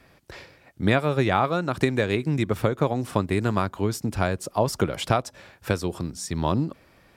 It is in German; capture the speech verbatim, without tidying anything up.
Mehrere Jahre nachdem der Regen die Bevölkerung von Dänemark größtenteils ausgelöscht hat, versuchen Simon